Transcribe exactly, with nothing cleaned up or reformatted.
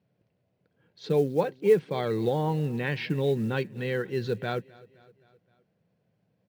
So what if our long national nightmare is about